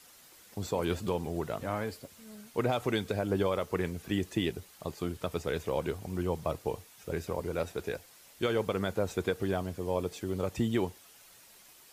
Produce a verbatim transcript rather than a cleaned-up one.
Hon sa just de orden. Ja, just det. Mm. Och det här får du inte heller göra på din fritid, alltså utanför Sveriges Radio, om du jobbar på Sveriges Radio eller S V T. Jag jobbade med ett S V T-program inför valet tjugohundratio.